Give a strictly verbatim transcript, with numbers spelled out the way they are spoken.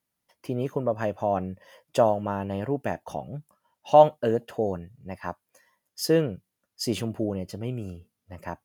ทีนี้คุณประภัยพรจองมาในรูปแบบของห้อง Earth Tone นะครับซึ่งสีชมพูเนี่ยจะไม่มีนะครับ